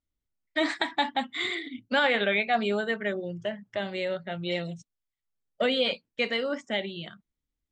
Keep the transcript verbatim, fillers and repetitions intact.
No, yo creo que cambiemos de pregunta. Cambiemos, cambiemos. Oye, ¿qué te gustaría?